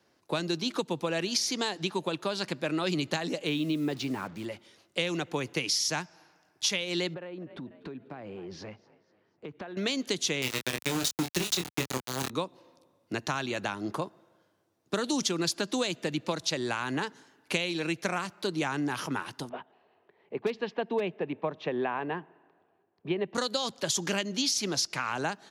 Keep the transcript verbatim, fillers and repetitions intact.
Quando dico popolarissima, dico qualcosa che per noi in Italia è inimmaginabile. È una poetessa celebre in tutto il paese. È talmente celebre che una scultrice di Pietroburgo, Natalia Danko, produce una statuetta di porcellana che è il ritratto di Anna Akhmatova. E questa statuetta di porcellana viene prodotta su grandissima scala